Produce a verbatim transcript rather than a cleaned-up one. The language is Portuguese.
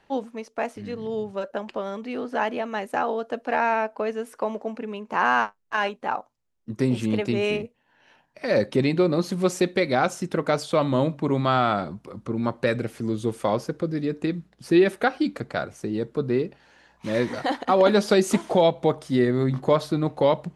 uma espécie de Hum. luva tampando e usaria mais a outra para coisas como cumprimentar e tal. Entendi, entendi. Escrever. É, querendo ou não, se você pegasse e trocasse sua mão por uma por uma pedra filosofal, você poderia ter, você ia ficar rica, cara. Você ia poder, né? Ah, olha só esse copo aqui. Eu encosto no copo.